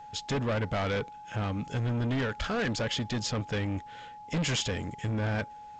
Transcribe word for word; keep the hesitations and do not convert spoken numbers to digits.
did write about it, um, and then the New York Times actually did something interesting in that